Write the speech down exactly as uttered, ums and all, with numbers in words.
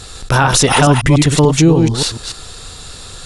Perhaps it held beautiful jewels.